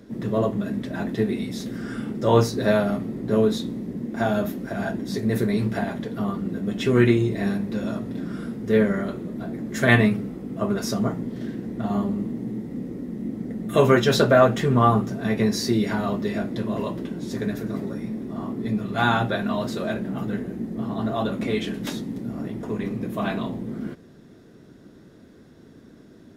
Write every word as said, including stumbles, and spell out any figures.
development activities. Those, uh, those have had significant impact on the maturity and uh, their uh, training over the summer. Um, over just about two months, I can see how they have developed significantly um, in the lab and also at other, uh, on other occasions, uh, including the final